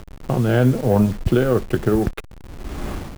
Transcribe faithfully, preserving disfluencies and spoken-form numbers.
Han är en ordentlig örtekrok.